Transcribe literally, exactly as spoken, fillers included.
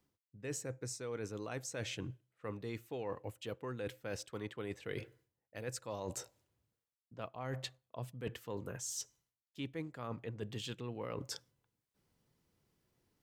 This episode is a live session from day four of Jaipur LitFest twenty twenty-three, and it's called The Art of Bitfulness, Keeping Calm in the Digital World.